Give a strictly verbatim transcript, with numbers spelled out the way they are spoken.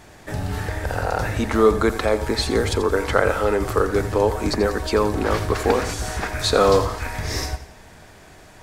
Uh, he drew a good tag this year, so we're going to try to hunt him for a good bull. He's never killed an elk before, so